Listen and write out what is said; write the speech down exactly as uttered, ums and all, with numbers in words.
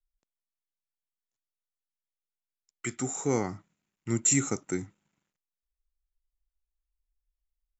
петуха ну тихо ты